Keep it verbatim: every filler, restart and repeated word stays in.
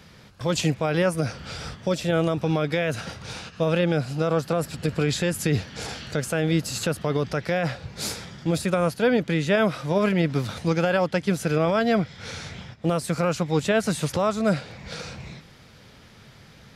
Очень полезно, очень она нам помогает во время дорожно-транспортных происшествий. Как сами видите, сейчас погода такая. Мы всегда на стреме приезжаем вовремя, и благодаря вот таким соревнованиям у нас все хорошо получается, все слажено.